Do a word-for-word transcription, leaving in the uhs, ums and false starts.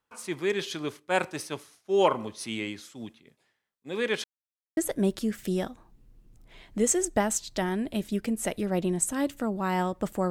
вирішили впертися в форму цієї суті. Вони вирішили. How does it make you feel? This is best done if you can set your writing aside for a while before